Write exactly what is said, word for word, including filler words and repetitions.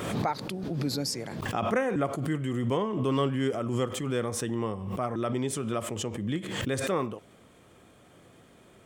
partout où besoin sera. Après la coupure du ruban donnant lieu à l'ouverture des renseignements par la ministre de la fonction publique, les stands